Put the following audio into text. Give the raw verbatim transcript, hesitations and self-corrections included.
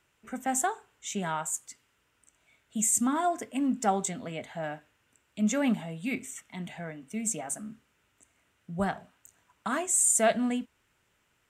Professor?" she asked. He smiled indulgently at her, enjoying her youth and her enthusiasm. "Well, I certainly